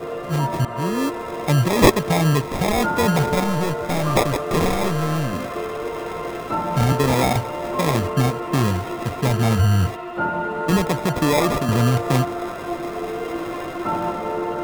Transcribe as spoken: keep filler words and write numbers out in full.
and based upon the character, behavior, promises that I need. I'm going to ask faith, not fear, to flood my heart. We look at situations and we think,